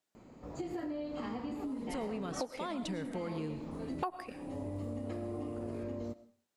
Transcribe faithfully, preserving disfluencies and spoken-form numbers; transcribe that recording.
So we must okay. find her for you. Okay.